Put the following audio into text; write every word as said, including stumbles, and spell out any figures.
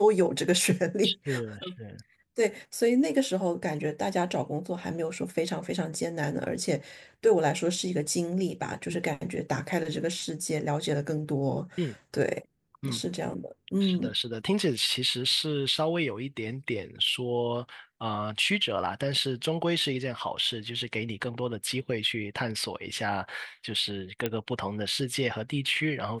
都有这个学历。是是，对，所以那个时候感觉大家找工作还没有说非常非常艰难的，而且对我来说是一个经历吧，就是感觉打开了这个世界，了解了更多。嗯对，嗯。是这样的。是的，嗯是的，听起来其实是稍微有一点点说，呃，曲折啦，但是终归是一件好事，就是给你更多的机会去探索一下，就是各个不同的世界和地区，然后。